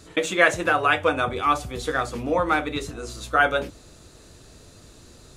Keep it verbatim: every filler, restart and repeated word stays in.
Make sure you guys hit that like button. That'll be awesome. If you're checking out some more of my videos, hit the subscribe button.